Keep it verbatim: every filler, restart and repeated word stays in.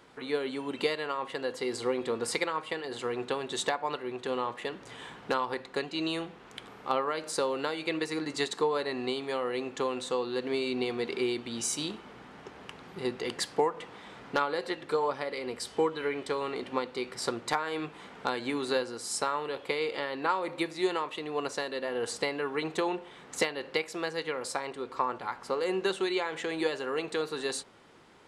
Here you would get an option that says ringtone. The second option is ringtone. Just tap on the ringtone option. Now hit continue. Alright, so now you can basically just go ahead and name your ringtone. So let me name it A B C. Hit export. Now let it go ahead and export the ringtone. It might take some time. Uh, use as a sound, okay, and now it gives you an option. You want to send it as a standard ringtone, standard text message, or assign to a contact. So in this video I'm showing you as a ringtone, so just